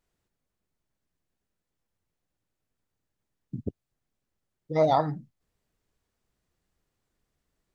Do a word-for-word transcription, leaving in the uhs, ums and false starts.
لا يا عم.